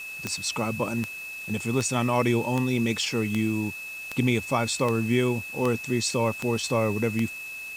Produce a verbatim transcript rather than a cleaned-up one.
the subscribe button. And if you're listening on audio only, make sure you give me a five-star review or a three-star, four-star, whatever you